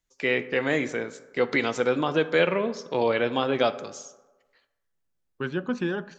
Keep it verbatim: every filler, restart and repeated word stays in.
¿Qué, qué me dices? ¿Qué opinas? ¿Eres más de perros o eres más de gatos? Pues yo considero que